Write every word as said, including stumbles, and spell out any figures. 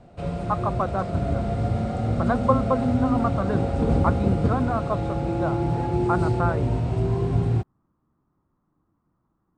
akapadat na panagbalbalin na nga matalim aking gana akap sa tiga anatay